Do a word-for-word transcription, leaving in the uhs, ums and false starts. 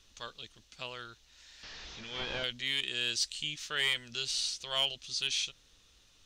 partly propeller. And what I do is keyframe this throttle position